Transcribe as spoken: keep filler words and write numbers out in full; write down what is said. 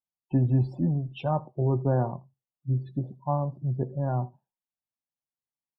Did you see me jump over there, with his arms in the air?